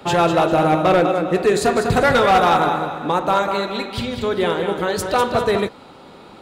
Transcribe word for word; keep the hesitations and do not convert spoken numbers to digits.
इंशाअल्लाह ताला बरन हिते सब ठरण वारा मां ताके लिखी तो दिया इन खां स्टाम्प ते